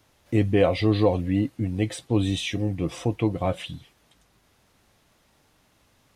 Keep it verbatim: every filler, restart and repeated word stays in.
Héberge aujourd'hui une exposition de photographie.